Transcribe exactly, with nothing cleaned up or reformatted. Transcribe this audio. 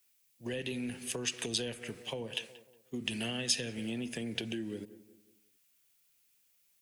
Redding first goes after Poet, who denies having anything to do with it.